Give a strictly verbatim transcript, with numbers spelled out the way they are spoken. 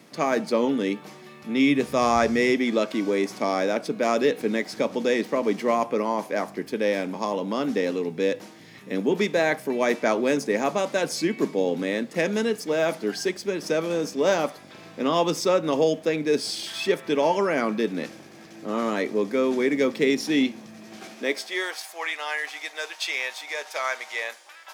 tides only. Knee to thigh, maybe lucky waist high. That's about it for the next couple days. Probably dropping off after today on Mahalo Monday a little bit. And we'll be back for Wipeout Wednesday. How about that Super Bowl, man? Ten minutes left or six minutes, seven minutes left. And all of a sudden, the whole thing just shifted all around, didn't it? All right, well, go. Way to go, K C. Next year's forty-niners, you get another chance. You got time again.